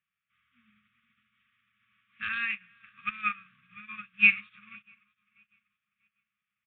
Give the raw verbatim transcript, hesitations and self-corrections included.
Hi. Oh, oh, yes, oh, yes.